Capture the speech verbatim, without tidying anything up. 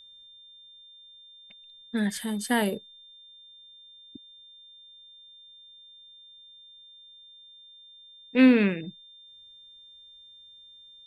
อ่าใช่ใช่อืม